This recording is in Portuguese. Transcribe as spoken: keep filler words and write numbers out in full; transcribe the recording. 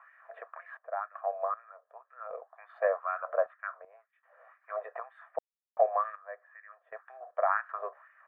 tipo estrada romana, toda conservada praticamente, e onde tem uns romanos, né, que seriam tipo praças ou